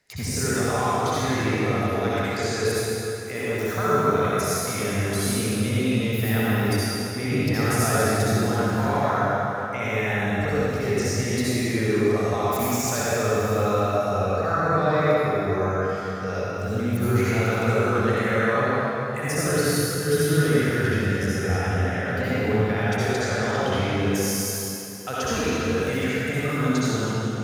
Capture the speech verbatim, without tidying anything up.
Consider the opportunity of electric assist with curb cuts, and we're seeing many, many families maybe downsizing to one car and put the kids into a off-lease type of uh, cargo bike or the, the new version of the Urban Arrow. And so there's, there's really encouraging things that happen there. Again, going back to technology, it's a tweak, but incremental